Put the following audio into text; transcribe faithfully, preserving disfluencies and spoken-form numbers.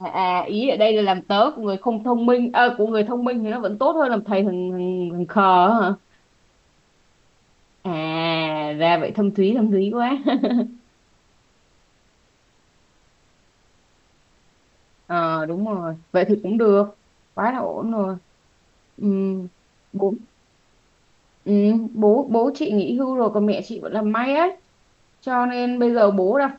À, à, ý ở đây là làm tớ của người không thông minh, à, của người thông minh thì nó vẫn tốt hơn làm thầy thằng, thằng, thằng khờ hả? À ra vậy, thâm thúy thâm thúy quá. Ờ đúng rồi, vậy thì cũng được, quá là ổn rồi. Ừ. bố ừ. bố bố chị nghỉ hưu rồi, còn mẹ chị vẫn làm may ấy, cho nên bây giờ bố đã